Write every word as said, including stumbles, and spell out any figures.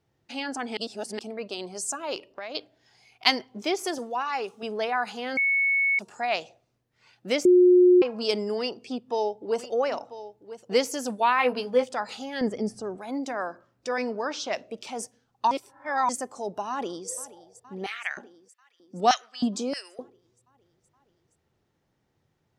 hands on him, he can regain his sight, right? And this is why we lay our hands to pray. This is why we anoint people with oil. This is why we lift our hands in surrender during worship, because our physical bodies matter. What we do